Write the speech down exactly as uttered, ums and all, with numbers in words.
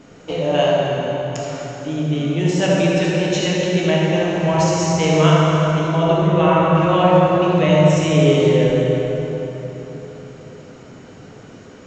eh, di, di, di un servizio che cerchi di mettere un po' al sistema in modo più ampio alcuni pezzi